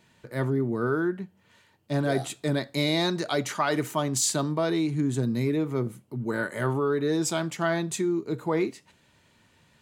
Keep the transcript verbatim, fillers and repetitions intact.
every word. And yeah. I and and I try to find somebody who's a native of wherever it is I'm trying to equate.